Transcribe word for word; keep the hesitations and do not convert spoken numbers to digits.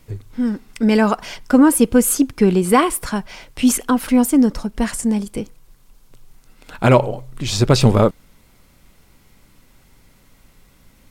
Mmh. Mais alors, comment c'est possible que les astres puissent influencer notre personnalité ? Alors, je ne sais pas si on va